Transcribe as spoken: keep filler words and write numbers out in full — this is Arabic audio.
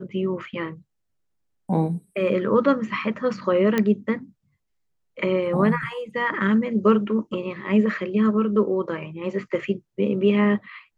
ضيوف يعني. اه. آه، الأوضة مساحتها صغيرة جدا. آه، وأنا اه. عايزة أعمل برضو، يعني عايزة أخليها برضو أوضة، يعني عايزة أستفيد ب- بيها